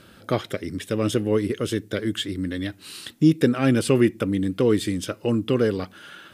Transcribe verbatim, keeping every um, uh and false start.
kahta ihmistä, vaan se voi osittaa yksi ihminen. Ja niiden aina sovittaminen toisiinsa on todella